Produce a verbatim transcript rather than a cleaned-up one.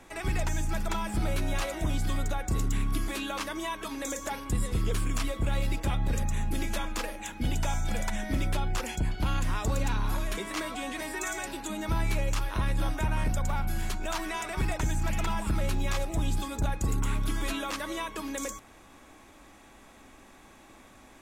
Every day me smack a mass man, yeah, you wish to me got it. Keep it long, I'm here, dumb, me tactics. You free via cry, the capre, mini capre, mini capre, mini capre. Ah, oh yeah. It's me dream, dream, and I'm making two in my head. I drop that I talk about. No, now every day me smack a mass man, yeah, you wish to me got it. Keep it long, I'm here, dumb, me.